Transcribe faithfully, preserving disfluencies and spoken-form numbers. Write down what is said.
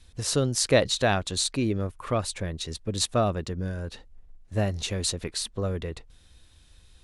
The son sketched out a scheme of cross trenches, but his father demurred. Then Joseph exploded.